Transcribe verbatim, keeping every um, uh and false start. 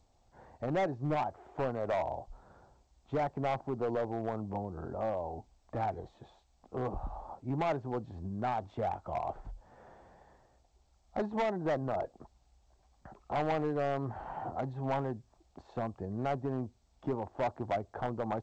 And that is not fun at all. Jacking off with a level one boner. Oh, that is just, ugh. You might as well just not jack off. I just wanted that nut. I wanted, um, I just wanted something. And I didn't give a fuck if I cummed on my